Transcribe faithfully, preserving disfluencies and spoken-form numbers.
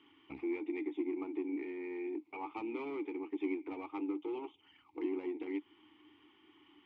La ciudad tiene que seguir manten, eh, trabajando, tenemos que seguir trabajando todos. Hoy el ayuntamiento